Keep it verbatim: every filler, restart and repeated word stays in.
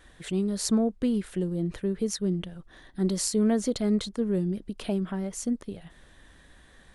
evening, a small bee flew in through his window, and as soon as it entered the room it became Hyacinthia.